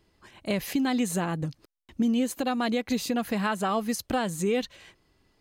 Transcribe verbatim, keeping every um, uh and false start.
é finalizada. Ministra Maria Cristina Ferraz Alves, prazer